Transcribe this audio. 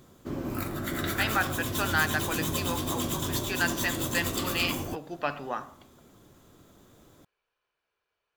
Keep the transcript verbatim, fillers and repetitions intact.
Hainbat pertsona eta kolektibok autogestionatzen duten gune okupatua.